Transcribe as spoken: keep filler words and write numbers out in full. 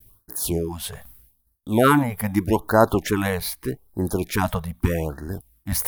preziose, maniche di broccato celeste intrecciato di perle e